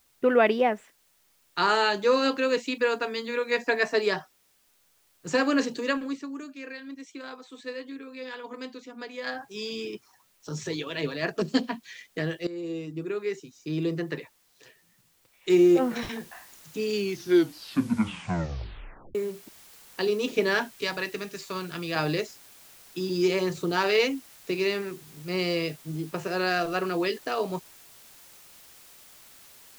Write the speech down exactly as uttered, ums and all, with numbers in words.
¿Tú lo harías? Ah, yo creo que sí, pero también yo creo que fracasaría. O sea, bueno, si estuviera muy seguro que realmente sí iba a suceder, yo creo que a lo mejor me entusiasmaría y son seis horas, igual es harto. Ya, no, eh, yo creo que sí, sí lo intentaría. Eh, Uf, sí, sí, alienígenas que aparentemente son amigables y en su nave te quieren eh, pasar a dar una vuelta o mostrar